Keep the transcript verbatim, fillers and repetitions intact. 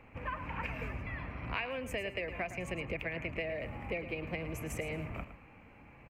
I wouldn't say that they were pressing us any different. I think their their game plan was the same.